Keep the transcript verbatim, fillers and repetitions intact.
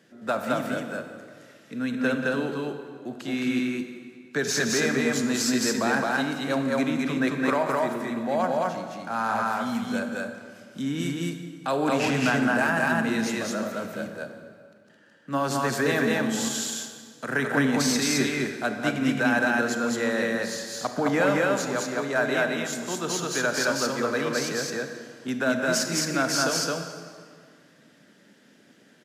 da vida. E, no entanto, o que percebemos nesse debate é um grito necrófilo de morte à vida e a originalidade mesma da vida. Nós devemos reconhecer a dignidade das mulheres, apoiamos e apoiaremos toda a superação da violência e da discriminação